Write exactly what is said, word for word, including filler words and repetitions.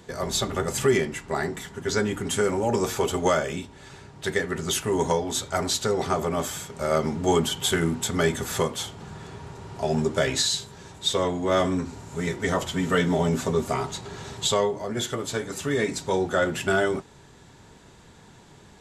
on something like a three inch blank, because then you can turn a lot of the foot away to get rid of the screw holes and still have enough um, wood to, to make a foot on the base. So um, we, we have to be very mindful of that. So I'm just going to take a three eighths bowl gouge now.